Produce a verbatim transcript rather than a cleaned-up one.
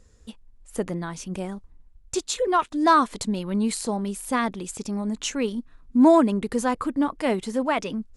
said the nightingale. "Did you not laugh at me when you saw me sadly sitting on the tree, mourning because I could not go to the wedding?"